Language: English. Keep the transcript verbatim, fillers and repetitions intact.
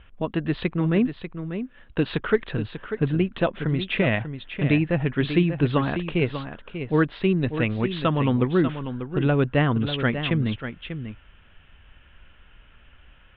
What did this signal mean? The signal mean that Sir Crichton had leaped up from his chair and either had received the Zayat kiss or had seen the thing which someone on the roof had lowered down the straight chimney.